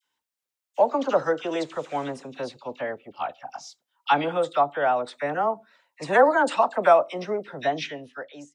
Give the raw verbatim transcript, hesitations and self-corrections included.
Welcome to the Hercules Performance and Physical Therapy Podcast. I'm your host, Doctor Alex Bano, and today we're going to talk about injury prevention for A C L.